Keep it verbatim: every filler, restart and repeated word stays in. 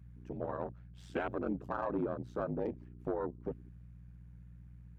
tomorrow, seven and cloudy on Sunday for